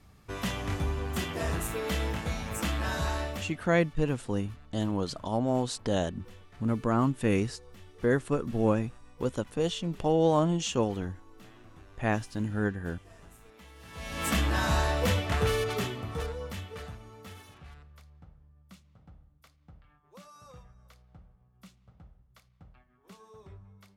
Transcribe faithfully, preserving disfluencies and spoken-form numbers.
She cried pitifully and was almost dead when a brown-faced, barefoot boy with a fishing pole on his shoulder passed and heard her.